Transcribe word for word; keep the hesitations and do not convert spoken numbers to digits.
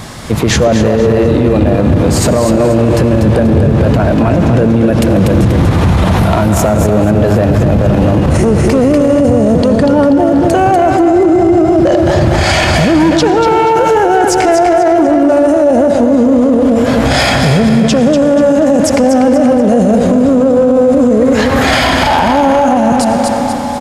ኦፊሻል የሆነ ስራውን ነው እንትን በሚልበት ማለት በሚመጥንበት አንፃር የሆነ እንደዚህ አይነት ነገር ነው ደጋመጣ እንጨት ከለለሁ እንጨት ከለለሁ